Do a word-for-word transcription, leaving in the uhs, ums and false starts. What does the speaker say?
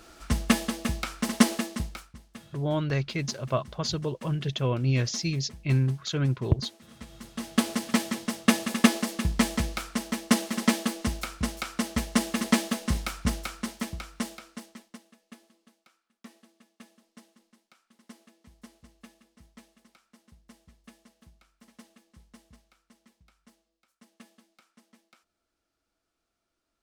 Warn their kids about possible undertow near sieves in swimming pools.